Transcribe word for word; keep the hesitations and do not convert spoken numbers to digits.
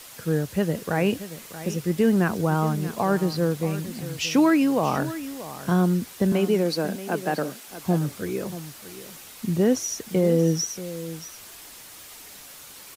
career pivot, right? Because if you're doing that well and you are deserving, and I'm sure you are, um, then maybe there's a, a better home for you. This is